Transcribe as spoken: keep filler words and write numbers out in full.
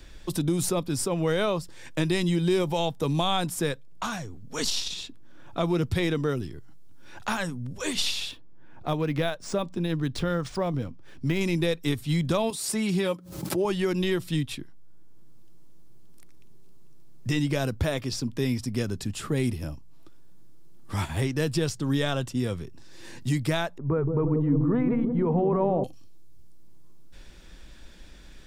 to do something somewhere else, and then you live off the mindset, I wish I would have paid him earlier. I wish I would have got something in return from him. Meaning that if you don't see him for your near future, then you got to package some things together to trade him. Right? That's just the reality of it. You got, but, but when you're greedy, you hold on.